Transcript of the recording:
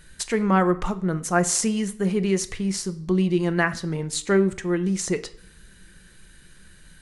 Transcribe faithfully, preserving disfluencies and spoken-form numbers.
Mastering my repugnance, I seized the hideous piece of bleeding anatomy and strove to release it.